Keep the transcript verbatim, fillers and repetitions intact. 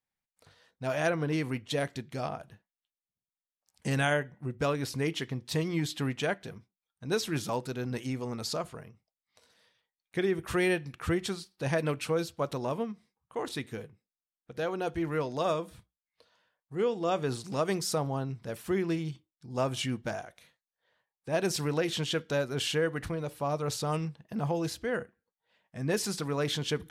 Now, Adam and Eve rejected God, and our rebellious nature continues to reject him, and this resulted in the evil and the suffering. Could he have created creatures that had no choice but to love him? Of course he could, but that would not be real love. Real love is loving someone that freely loves you back. That is the relationship that is shared between the Father, Son, and the Holy Spirit. And this is the relationship